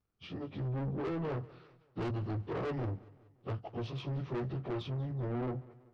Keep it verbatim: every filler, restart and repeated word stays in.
Sí, que es muy buena, desde temprano. Las cosas son diferentes, por eso mismo, ¿no?